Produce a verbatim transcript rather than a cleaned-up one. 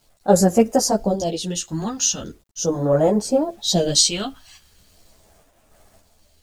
Els efectes secundaris més comuns són somnolència, sedació